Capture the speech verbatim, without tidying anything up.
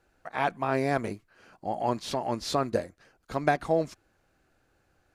at Miami on, on, on Sunday. Come back home